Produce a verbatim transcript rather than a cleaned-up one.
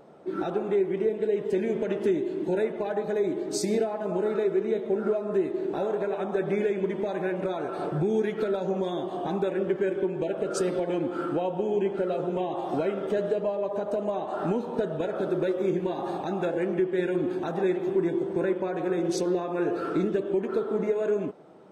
அதனுடைய விடயங்களை தெளிவுபடுத்தி குறைபாடுகளை சீரான முறையிலே வெளியே கொண்டு வந்து அவர்கள் அந்த டீலை முடிப்பார்கள் என்றால் பூரிக லஹுமா, அந்த ரெண்டு பேருக்கும் பரக்கத் செய்யப்படும். வபூரிக லஹுமா வைன் கதபா வ கதமா முஹ்தத் பரக்கத் பைஹிமா, அந்த ரெண்டு பேரும் அதில் இருக்கக்கூடிய குறைபாடுகளை சொல்லாமல் இந்த கொடுக்கக்கூடியவரும்